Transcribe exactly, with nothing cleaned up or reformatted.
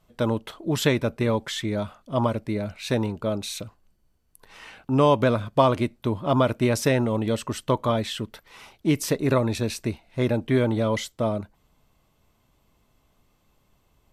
kirjoittanut useita teoksia Amartya Senin kanssa. Nobel-palkittu Amartya Sen on joskus tokaissut itse ironisesti heidän työnjaostaan.